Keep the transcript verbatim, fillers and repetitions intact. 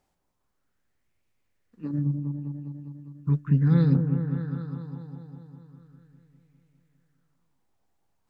그렇구나.